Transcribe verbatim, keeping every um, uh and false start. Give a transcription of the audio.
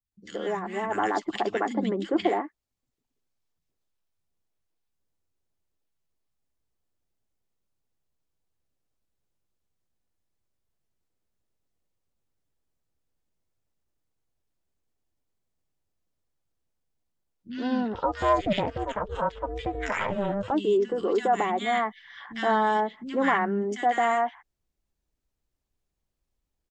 tự làm ra, bảo đảm sức khỏe cho bản thân mình trước rồi đã. Ừ, ok, thì để tôi tập hợp thông tin lại rồi có gì tôi gửi cho bà nha. À, nhưng mà sao ta